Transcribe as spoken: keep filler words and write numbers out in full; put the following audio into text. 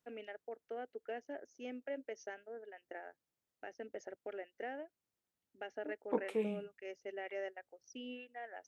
caminar por toda tu casa, siempre empezando desde la entrada. Vas a empezar por la entrada, vas a recorrer todo Ok. lo que es el área de la cocina, la